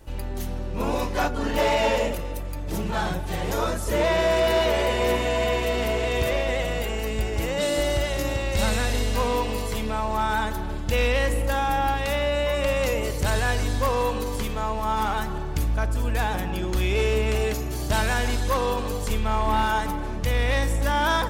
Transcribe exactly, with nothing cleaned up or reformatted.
Mon caboulé, tu m'as fait oser. Talalipo mutima wan, lesta eh. Talalipo mutima wan, katula niwe. Talalipo mutima wan, lesta